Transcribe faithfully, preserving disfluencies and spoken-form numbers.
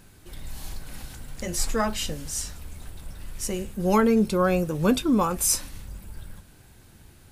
Instructions. See, warning during the winter months,